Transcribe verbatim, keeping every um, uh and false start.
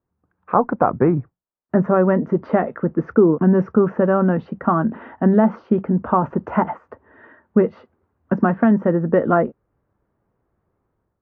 How could that be? And so I went to check with the school, and the school said, oh no, she can't, unless she can pass a test, which, as my friend said, is a bit like